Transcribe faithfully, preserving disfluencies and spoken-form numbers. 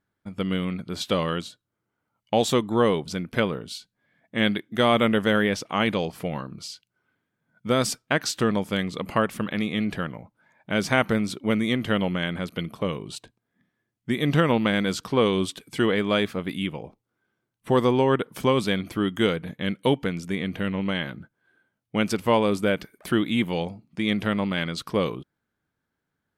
the moon, the stars, also groves and pillars, and God under various idol forms. Thus external things apart from any internal, as happens when the internal man has been closed. The internal man is closed through a life of evil. For the Lord flows in through good and opens the internal man, whence it follows that through evil the internal man is closed.